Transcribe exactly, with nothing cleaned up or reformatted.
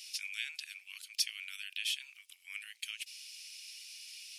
Lind, and welcome to another edition of the Wandering Coach.